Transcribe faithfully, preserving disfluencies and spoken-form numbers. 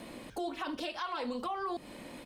กูทำเค้กอร่อยมึงก็รู้